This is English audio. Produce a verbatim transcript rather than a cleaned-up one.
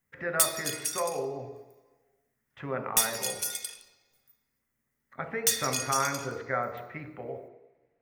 lifted up his soul to an idol. I think sometimes as God's people,